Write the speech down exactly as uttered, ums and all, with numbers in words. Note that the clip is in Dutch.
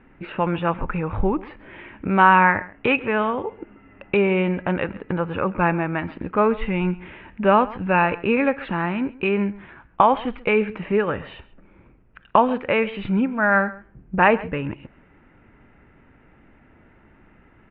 van mezelf ook heel goed. Maar ik wil, in, en, en dat is ook bij mijn mensen in de coaching, dat wij eerlijk zijn in als het even te veel is. Als het eventjes niet meer bij te benen is.